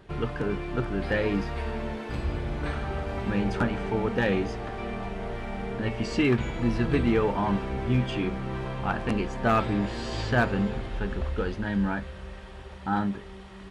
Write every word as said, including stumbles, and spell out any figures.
Look at the, look at the days. I mean, twenty-four days. And if you see, there's a video on YouTube. I think it's Dabu seven. I think I've got his name right. And